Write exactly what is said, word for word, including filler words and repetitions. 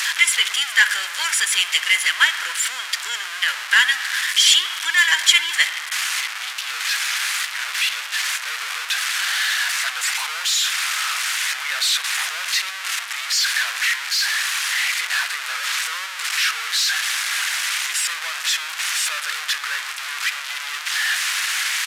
respectiv dacă vor să se integreze mai profund în Uniunea Europeană și până la ce nivel. And of course, we are supporting these countries in having their own choice if they want to further integrate with the European Union